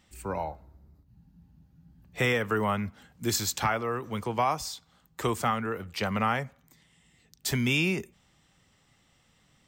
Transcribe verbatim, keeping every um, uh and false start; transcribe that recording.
for all. Hey everyone, this is Tyler Winklevoss, co-founder of Gemini. To me,